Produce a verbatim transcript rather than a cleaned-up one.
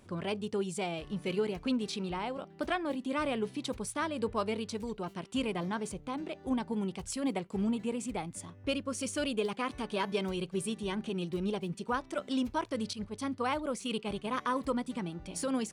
con reddito I S E E inferiore a quindicimila euro potranno ritirare all'ufficio postale dopo aver ricevuto a partire dal nove settembre una comunicazione dal comune di residenza. Per i possessori della carta che abbiano i requisiti anche nel duemilaventiquattro, l'importo di cinquecento euro si ricaricherà automaticamente. Sono